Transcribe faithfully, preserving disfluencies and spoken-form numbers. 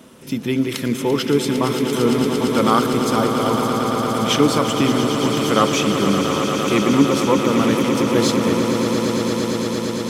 die dringlichen Vorstöße machen können und danach die Zeit auch die Schlussabstimmung und die Verabschiedung. Ich gebe nun das Wort an meine Vizepräsidentin.